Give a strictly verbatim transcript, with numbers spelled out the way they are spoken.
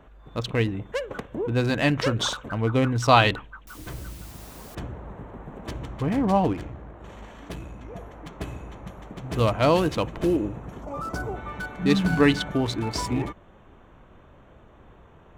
That's crazy. But there's an entrance, and we're going inside. Where are we? The hell? It's a pool. This race course is a sea.